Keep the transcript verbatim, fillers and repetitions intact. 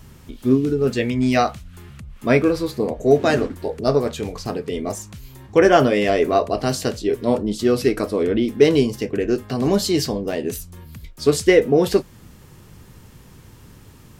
Google のジェミニや Microsoft のコーパイロットなどが注目されています。これらの エーアイ は私たちの日常生活をより便利にしてくれる頼もしい存在です。そしてもう一つ